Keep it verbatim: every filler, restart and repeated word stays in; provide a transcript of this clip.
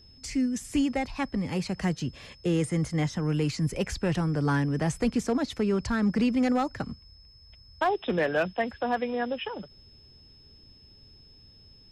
to see that happening. Aisha Kaji is international relations expert on the line with us. Thank you so much for your time. Good evening and welcome. Hi, Jamila. Thanks for having me on the show.